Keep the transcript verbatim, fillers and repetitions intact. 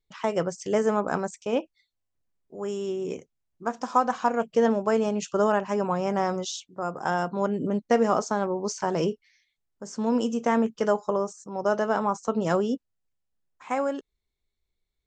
حاجة بس لازم ابقى ماسكاه، وبفتح اقعد احرك كده الموبايل، يعني مش بدور على حاجة معينة، مش ببقى من- منتبهة اصلا انا ببص على ايه. بس المهم ايدي تعمل كده وخلاص. الموضوع ده بقى معصبني قوي. بحاول